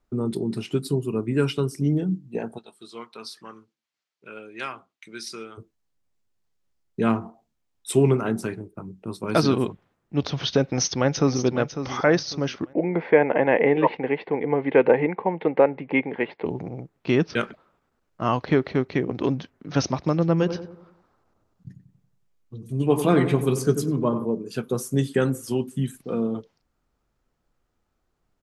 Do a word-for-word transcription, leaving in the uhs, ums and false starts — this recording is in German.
sogenannte Unterstützungs- oder Widerstandslinie, die einfach dafür sorgt, dass man äh, ja gewisse ja, Zonen einzeichnen kann. Das weiß also, ich davon. Nur zum Verständnis, du meinst also, wenn der Preis zum Beispiel ungefähr in einer ähnlichen Richtung immer wieder dahin kommt und dann die Gegenrichtung geht? Ja. Ah, okay, okay, okay. Und, und was macht man dann damit? Super Frage. Ich hoffe, das kannst du mir beantworten. Ich habe das nicht ganz so tief äh,